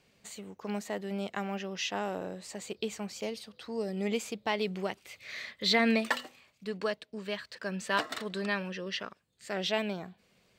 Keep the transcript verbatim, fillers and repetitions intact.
Si vous commencez à donner à manger au chat, euh, ça c'est essentiel. Surtout, euh, ne laissez pas les boîtes. Jamais de boîtes ouvertes comme ça pour donner à manger au chat. Ça, jamais. Hein.